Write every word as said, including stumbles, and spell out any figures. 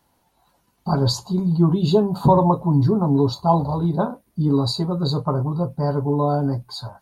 Per estil i origen forma conjunt amb l'Hostal de Lira i la seva desapareguda pèrgola annexa.